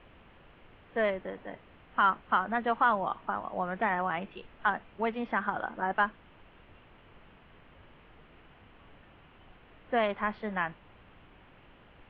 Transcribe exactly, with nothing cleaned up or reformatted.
对对对，好好，那就换我换我，我们再来玩一题。好，我已经想好了，来吧。对，他是男。